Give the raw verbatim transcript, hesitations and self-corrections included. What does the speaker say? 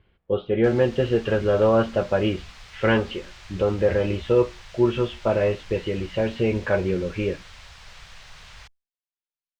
Posteriormente se trasladó hasta París, Francia, donde realizó cursos para especializarse en cardiología.